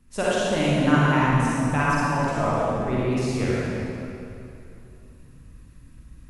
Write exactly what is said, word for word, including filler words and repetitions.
Such a thing had not happened since the basketball trouble of the previous year.